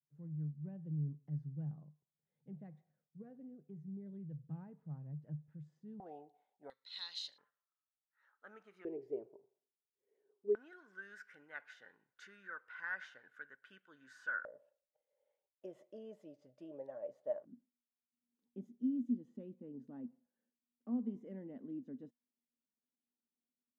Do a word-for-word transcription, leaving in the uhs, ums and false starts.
for your revenue as well. In fact, revenue is merely the byproduct of pursuing your passion. Let me give you an example. When you lose connection to your passion for the people you serve, it's easy to demonize them. It's easy to say things like, all these internet leads are just